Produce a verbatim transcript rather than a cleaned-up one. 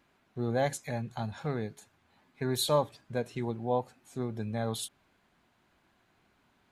Relaxed and unhurried, he resolved that he would walk through the narrow street.